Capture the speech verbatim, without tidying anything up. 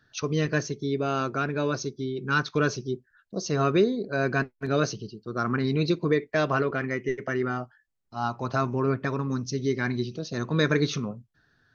ছবি আঁকা শিখি বা গান গাওয়া শিখি, নাচ করা শিখি। তো সেভাবেই আহ, গান গাওয়া শিখেছি। তো তার মানে এই নয় যে খুব একটা ভালো গান গাইতে পারি বা আহ, কোথাও বড় একটা কোনো মঞ্চে গিয়ে গান গেছি, তো সেরকম ব্যাপার কিছু নয়।